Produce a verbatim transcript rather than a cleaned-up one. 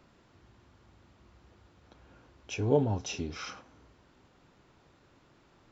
чего молчишь